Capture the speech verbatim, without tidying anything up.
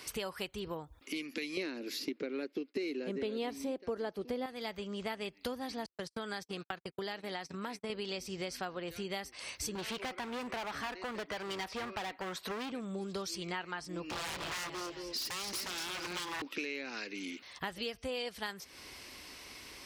este objetivo. Empeñarse por la tutela Empeñarse por la tutela de la dignidad de todas las personas y en particular de las más débiles y desfavorecidas significa también trabajar con determinación para construir un mundo sin armas nucleares. Advierte Franz